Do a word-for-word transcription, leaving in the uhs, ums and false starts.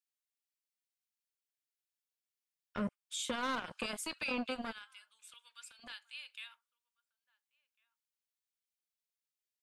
अच्छा, कैसी पेंटिंग बनाते हो? दूसरों को पसंद आती है क्या?